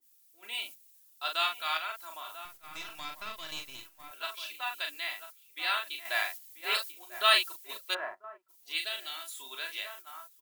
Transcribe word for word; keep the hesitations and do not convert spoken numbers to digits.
उन्हें अदाकारा थमा निर्माता बनी दी रक्षिता कन्नै ब्याह कीता है ते उंदा एक पुत्र है जेदा नाम सूरज है।